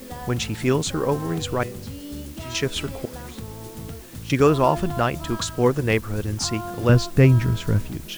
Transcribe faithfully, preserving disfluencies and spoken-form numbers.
When she feels her ovaries ripen, she shifts her course. She goes off at night to explore the neighborhood and seek a less dangerous refuge.